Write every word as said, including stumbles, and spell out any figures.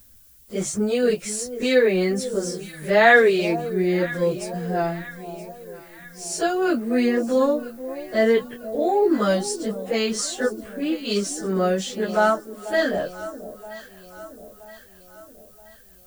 This new experience was very agreeable to her. So agreeable that it almost effaced her previous emotion about Philip.